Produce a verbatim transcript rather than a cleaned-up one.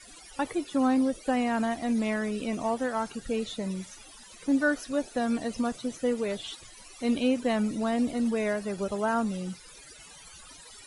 I could join with Diana and Mary in all their occupations, converse with them as much as they wished, and aid them when and where they would allow me.